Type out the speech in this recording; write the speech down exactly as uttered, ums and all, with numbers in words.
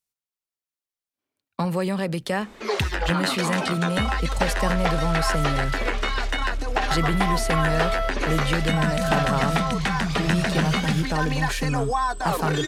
En voyant Rebecca, je me suis inclinée et prosternée devant le Seigneur. J'ai béni le Seigneur, le Dieu de mon maître Abraham, lui qui m'a conduit par le bon chemin, afin de